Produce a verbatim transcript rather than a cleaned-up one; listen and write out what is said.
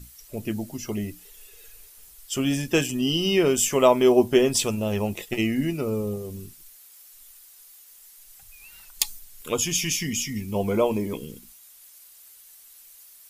je comptais beaucoup sur les sur les États-Unis, euh, sur l'armée européenne si on arrive à en créer une. Euh... Ah si si si si. Non mais là on est on,